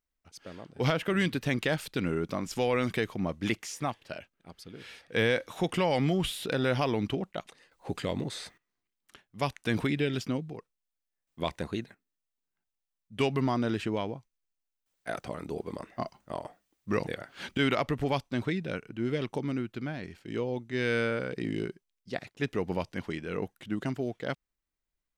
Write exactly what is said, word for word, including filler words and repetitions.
Spännande. Och här ska du ju inte tänka efter nu, utan svaren ska ju komma blixtsnabbt här. Absolut. Eh, chokladmousse eller hallontårta? Chokladmousse. Vattenskidor eller snowboard? Vattenskidor. Dobermann eller chihuahua? Jag tar en dobermann. Ja. Ja. Bra. Du, apropå vattenskidor, du är välkommen ut till mig. För jag eh, är ju jäkligt bra på vattenskidor och du kan få åka